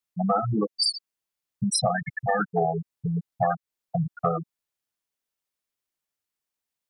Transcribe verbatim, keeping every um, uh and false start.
A man looks inside a car door in the park on the curb.